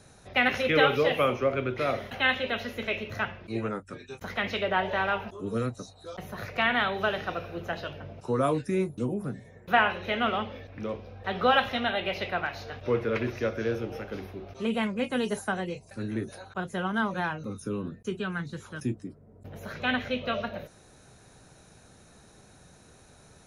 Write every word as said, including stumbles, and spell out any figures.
השחקן הכי טוב ששיחק איתך. ראובן עטר. השחקן שגדלת עליו. ראובן עטר. השחקן האהוב עליך בקבוצה שלך. קולה אותי לראובן. כבר, כן או לא? לא. הגול הכי מרגש שכבשת. הפועל תל אביב, קריית אליעזר, משחק אליפות. ליגה אנגלית או ליגה ספרדית? אנגלית. ברצלונה או ריאל? ברצלונה. סיטי או מנצ'סטר? סיטי. השחקן הכי טוב בתפקיד.